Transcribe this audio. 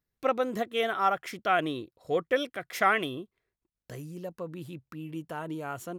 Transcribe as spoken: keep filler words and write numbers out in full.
प्रबन्धकेन आरक्षितानि होटेल्कक्षाणि तैलपभिः पीडितानि आसन्।